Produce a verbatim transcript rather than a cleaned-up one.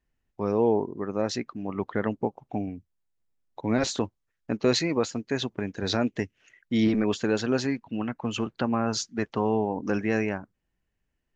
puedo, ¿verdad? Así como lucrar un poco con, con esto. Entonces sí, bastante súper interesante. Y me gustaría hacerlo así como una consulta más de todo del día a día.